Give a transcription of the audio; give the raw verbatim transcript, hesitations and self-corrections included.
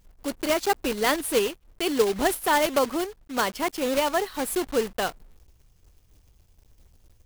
कुत्र्याच्या पिल्लांचे ते लोभस चाळे बघून माझ्या चेहऱ्यावर हसू फुलतं.